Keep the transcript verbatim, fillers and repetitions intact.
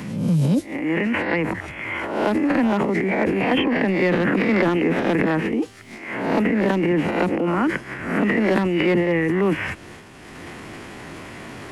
الحشو كندير خمسين غرام ديال السكر كلاسي، خمسين غرام ديال الزبده فوماط، خمسين غرام ديال اللوز